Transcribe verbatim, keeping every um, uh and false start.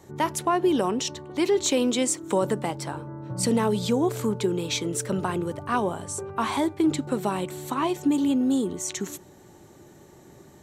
That's why we launched Little Changes for the Better. So now your food donations combined with ours are helping to provide five million meals to